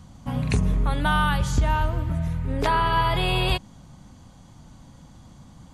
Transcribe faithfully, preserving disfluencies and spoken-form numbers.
On my shelf,